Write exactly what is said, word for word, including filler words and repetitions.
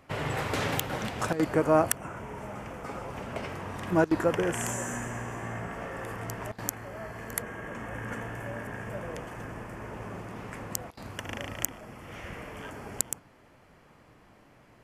開花が間近です。